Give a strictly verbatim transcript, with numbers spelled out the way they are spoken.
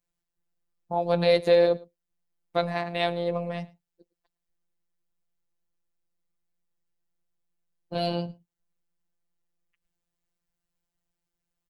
มองกันเลยเจอปัญหาแนวนี้บ้างไหมอืม